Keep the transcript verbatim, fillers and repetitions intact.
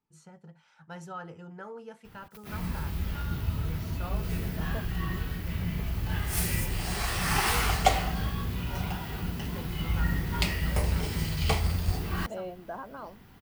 etcétera. Mas olha, eu não ia ficar para os altares. Eu ia só ficar aqui. É, não dá não.